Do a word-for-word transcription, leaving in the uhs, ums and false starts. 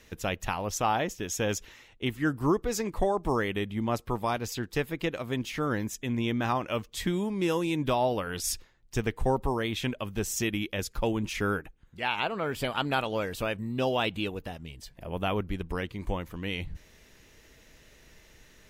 It's italicized. It says, if your group is incorporated, you must provide a certificate of insurance in the amount of two million dollars to the corporation of the city as co-insured. Yeah, I don't understand. I'm not a lawyer, so I have no idea what that means. Yeah, well, that would be the breaking point for me.